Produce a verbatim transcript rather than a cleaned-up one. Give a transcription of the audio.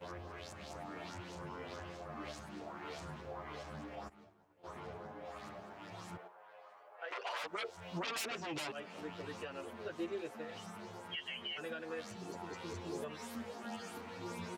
गाने गाने में